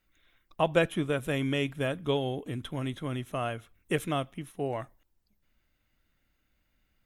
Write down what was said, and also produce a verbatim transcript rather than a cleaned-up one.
I'll bet you that they make that goal in twenty twenty-five, if not before.